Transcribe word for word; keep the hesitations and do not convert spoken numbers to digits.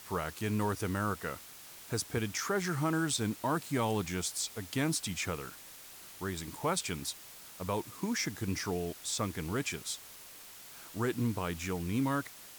shipwreck in North America has pitted treasure hunters and archaeologists against each other, raising questions about who should control sunken riches. Written by Jill Neimark